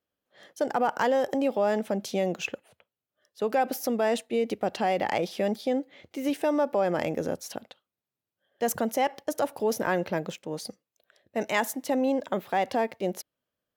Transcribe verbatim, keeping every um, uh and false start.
sind aber alle in die Rollen von Tieren geschlüpft. So gab es zum Beispiel die Partei der Eichhörnchen, die sich für mehr Bäume eingesetzt hat. Das Konzept ist auf großen Anklang gestoßen. Beim ersten Termin am Freitag, den